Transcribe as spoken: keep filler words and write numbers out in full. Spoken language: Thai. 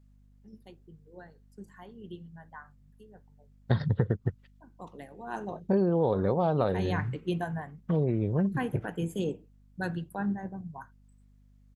ไม่มีใครกินด้วยสุดท้ายอยู่ดีมันมาดังที่แบบงงบอกแล้วว่าอร่อยเออบอกแล้วว่าอร่อยเลยใครอยากจะกินตอนนั้นเออมันใครจะปฏิเสธบาร์บีคอนได้บ้างวะ